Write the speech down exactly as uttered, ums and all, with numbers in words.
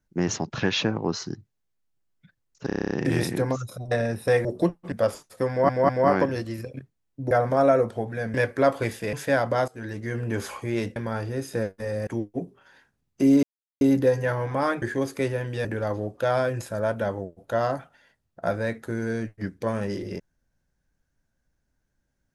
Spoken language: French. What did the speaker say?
mais ils sont très chers aussi. C'est... Justement, c'est c'est beaucoup de prix parce que moi, moi, moi, comme je Ouais, disais, également là, le problème, mes plats préférés, faits à base de légumes, de fruits et de manger, c'est tout. Et, et dernièrement, quelque chose que j'aime bien, de l'avocat, une salade d'avocat avec euh, du pain et